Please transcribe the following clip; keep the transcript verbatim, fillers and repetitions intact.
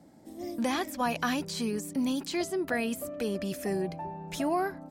That's why I choose Nature's Embrace baby food. Pure,